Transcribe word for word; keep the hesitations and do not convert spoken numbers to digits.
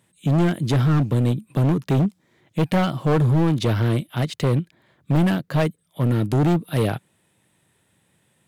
ᱤᱧᱟᱹᱜ ᱡᱟᱦᱟᱸ ᱵᱟᱹᱱᱩᱡ ᱵᱟᱹᱱᱩᱜ ᱛᱤᱧ, ᱮᱴᱟᱜ ᱦᱚᱲ ᱦᱚᱸ ᱡᱟᱦᱟᱸᱭ ᱟᱡ ᱴᱷᱮᱱ ᱢᱮᱱᱟᱜ ᱠᱷᱟᱡ ᱚᱱᱟ ᱫᱩᱨᱤᱵᱽ ᱟᱭᱟᱜ